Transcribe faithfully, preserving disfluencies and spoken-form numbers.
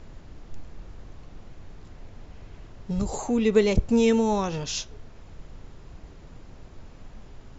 ну хули блять не можешь